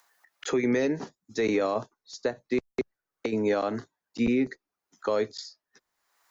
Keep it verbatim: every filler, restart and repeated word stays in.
Twymyn, deio, stepdir, eingion, dug, goets.